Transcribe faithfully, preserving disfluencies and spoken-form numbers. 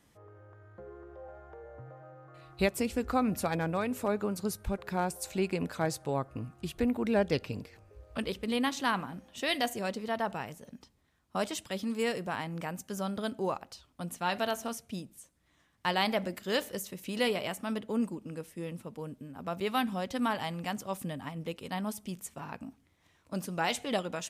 Herzlich willkommen zu einer neuen Folge unseres Podcasts Pflege im Kreis Borken. Ich bin Gudula Decking. Und ich bin Lena Schlamann. Schön, dass Sie heute wieder dabei sind. Heute sprechen wir über einen ganz besonderen Ort, und zwar über das Hospiz. Allein der Begriff ist für viele ja erstmal mit unguten Gefühlen verbunden, aber wir wollen heute mal einen ganz offenen Einblick in ein Hospiz wagen. Und zum Beispiel darüber